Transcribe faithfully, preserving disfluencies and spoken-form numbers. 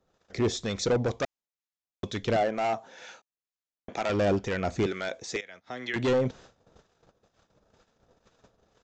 kryssningsrobotar mot Ukraina, parallell till den här filmserien Hunger Games.